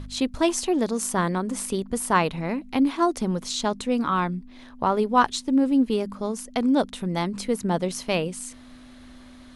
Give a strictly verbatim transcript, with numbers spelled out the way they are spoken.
She placed her little son on the seat beside her and held him with sheltering arm, while he watched the moving vehicles and looked from them to his mother's face.